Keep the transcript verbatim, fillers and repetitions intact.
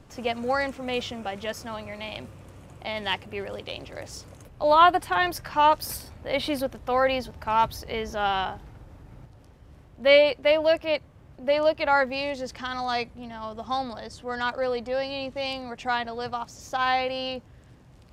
to get more information by just knowing your name, and that could be really dangerous. A lot of the times cops, the issues with authorities, with cops is uh, they, they look at They look at our views as kind of like, you know, the homeless. We're not really doing anything. We're trying to live off society.